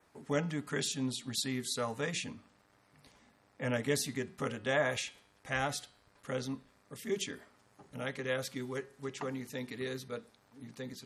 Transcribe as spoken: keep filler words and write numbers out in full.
when do Christians receive salvation? And I guess you could put a dash, past, present, or future. And I could ask you what, which one you think it is, but you think it's